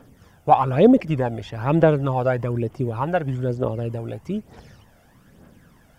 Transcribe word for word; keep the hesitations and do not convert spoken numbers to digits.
و علائمی که دیده میشه هم در نهادهای دولتی و هم در بیرون از نهادهای دولتی